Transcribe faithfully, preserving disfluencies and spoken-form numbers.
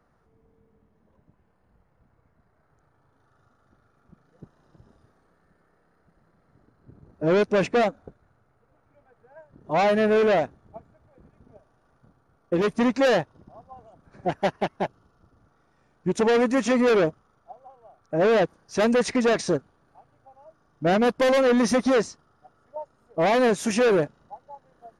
Evet başkan. Aynen öyle. Elektrikli. Allah Allah. YouTube'a video çekiyorum. Allah Allah. Evet. Sen de çıkacaksın. Hangi kanal? Mehmet Balon elli sekiz. Aynen Suşehri.